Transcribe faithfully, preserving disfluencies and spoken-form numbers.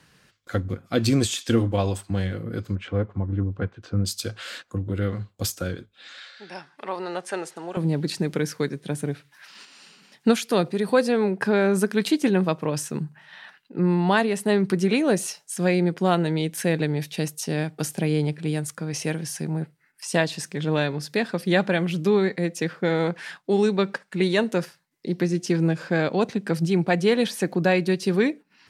Как бы один из четырех баллов мы этому человеку могли бы по этой ценности, грубо говоря, поставить. Да, ровно на ценностном уровне обычно и происходит разрыв. Ну что, переходим к заключительным вопросам. Марья с нами поделилась своими планами и целями в части построения клиентского сервиса, и мы всячески желаем успехов. Я прям жду этих э, улыбок клиентов и позитивных э, откликов. Дим, поделишься, куда идете вы?